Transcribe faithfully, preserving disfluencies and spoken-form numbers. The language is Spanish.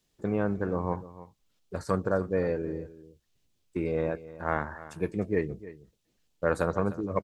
tenía entre los ojos la soundtrack del de, ah, Shingeki no Kyojin. Pero, o sea, no solamente los